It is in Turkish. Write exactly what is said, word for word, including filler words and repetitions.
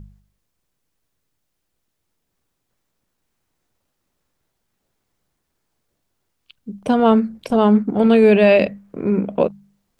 Tamam, tamam. Ona göre mm, o